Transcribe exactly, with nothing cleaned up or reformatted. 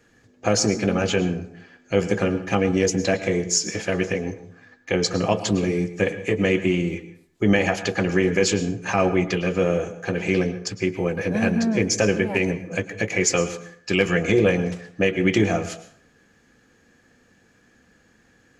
personally can imagine over the kind of coming years and decades, if everything goes kind of optimally, that it may be, we may have to kind of re-envision how we deliver kind of healing to people. And, and, mm-hmm. and instead of it yeah. being a, a case of delivering healing, maybe we do have